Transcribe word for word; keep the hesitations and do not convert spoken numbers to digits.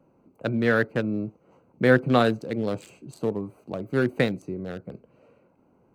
American, Americanized English, sort of like very fancy American.